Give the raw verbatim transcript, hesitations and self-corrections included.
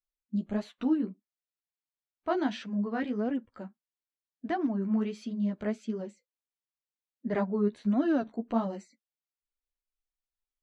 Непростую? По-нашему говорила рыбка. Домой в море синее просилась. Дорогою цною откупалась.